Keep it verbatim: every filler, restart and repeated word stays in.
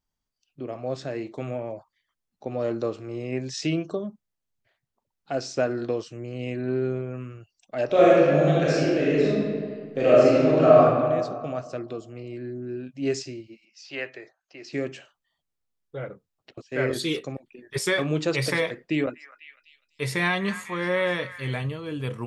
Duramos ahí como, como del dos mil cinco hasta el dos mil. Allá todavía teníamos una casita y eso, pero así como trabajando en eso, como hasta el dos mil diecisiete, dieciocho. Claro, claro, Entonces, sí. como que son Ese, muchas ese, perspectivas. ese año fue el año del derrumbe